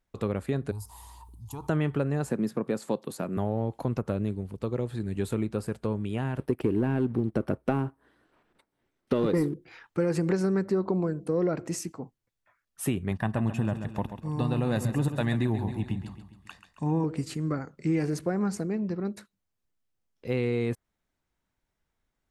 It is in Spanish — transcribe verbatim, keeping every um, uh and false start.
fotografía. Entonces, yo también planeo hacer mis propias fotos, o sea, no contratar a ningún fotógrafo, sino yo solito hacer todo mi arte, que el álbum, ta, ta, ta, todo Ok, eso. pero siempre estás metido como en todo lo artístico. Sí, me encanta mucho el arte por donde lo Oh, veas. Incluso también dibujo y pinto. oh, qué chimba. ¿Y haces poemas también, de pronto? Eh,